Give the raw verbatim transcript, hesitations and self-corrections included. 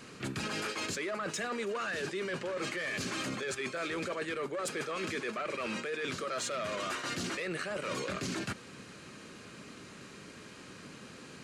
Se llama Tell Me Why, dime por qué. Desde Italia, un caballero guaspetón que te va a romper el corazón. Ben Harrow.